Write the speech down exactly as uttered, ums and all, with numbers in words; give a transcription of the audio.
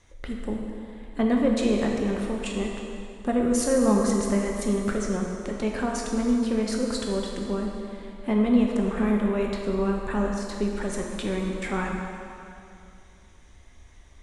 People. Another jeered at the unfortunate, but it was so long since they had seen a prisoner that they cast many curious looks towards the boy, and many of them hurried away to the royal palace to be present during the trial.